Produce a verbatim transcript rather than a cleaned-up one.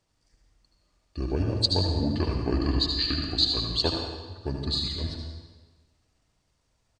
Der Weihnachtsmann holte ein weiteres Geschenk aus seinem Sack und wandte sich an sie.